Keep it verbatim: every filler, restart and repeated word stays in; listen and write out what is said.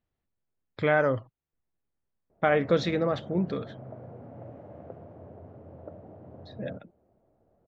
Claro, para ir consiguiendo más puntos. O sea,